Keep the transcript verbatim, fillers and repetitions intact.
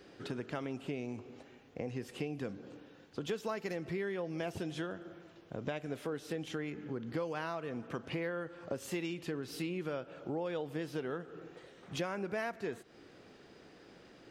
to the coming king and his kingdom. So just like an imperial messenger uh, back in the first century would go out and prepare a city to receive a royal visitor, John the Baptist